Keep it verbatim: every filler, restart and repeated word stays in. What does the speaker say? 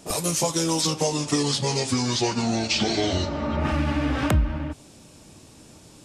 I've been fucking hoes and popping pills, man, I feel it's like a rock star.